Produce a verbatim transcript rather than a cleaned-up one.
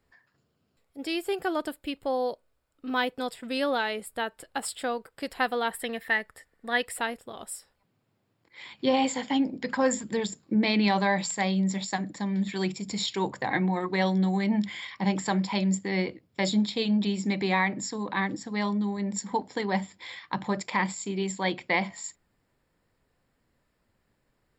Do you think a lot of people might not realize that a stroke could have a lasting effect like sight loss? Yes, I think because there's many other signs or symptoms related to stroke that are more well known, I think sometimes the vision changes maybe aren't so aren't so well known. So hopefully with a podcast series like this,